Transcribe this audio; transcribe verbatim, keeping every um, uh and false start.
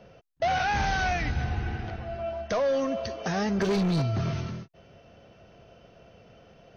Don't angry me.